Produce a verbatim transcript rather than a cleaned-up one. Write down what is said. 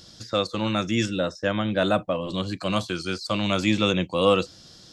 Esas son unas islas, se llaman Galápagos, no sé si conoces, es- son unas islas en Ecuador.